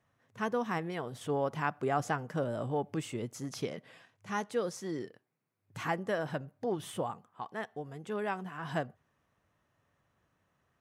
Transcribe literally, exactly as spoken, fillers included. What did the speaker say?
他都还没有说他不要上课了或不学之前，他就是谈得很不爽。好，那我们就让他很